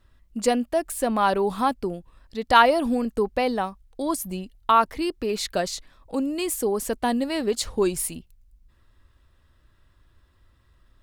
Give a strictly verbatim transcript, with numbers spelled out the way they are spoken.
ਜਨਤਕ ਸਮਾਰੋਹਾਂ ਤੋਂ ਰਿਟਾਇਰ ਹੋਣ ਤੋਂ ਪਹਿਲਾਂ ਉਸ ਦੀ ਆਖਰੀ ਪੇਸ਼ਕਸ਼ ਉੱਨੀ ਸੌ ਸਤੱਨਵੇਂ ਵਿੱਚ ਹੋਈ ਸੀ।